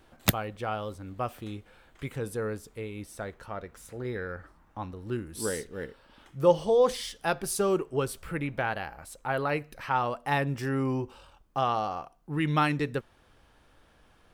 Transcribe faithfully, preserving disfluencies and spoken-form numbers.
by Giles and Buffy because there was a psychotic Slayer on the loose. Right, right. The whole sh- episode was pretty badass. I liked how Andrew uh, reminded the